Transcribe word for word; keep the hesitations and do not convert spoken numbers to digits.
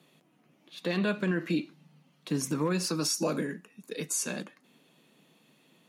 "Stand up and repeat, 'tis the voice of a sluggard," it said.